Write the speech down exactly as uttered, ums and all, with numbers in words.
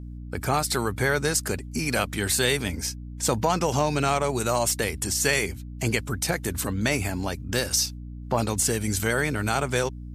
The cost to repair this could eat up your savings. So bundle home and auto with Allstate to save and get protected from mayhem like this. Bundled savings variant are not available.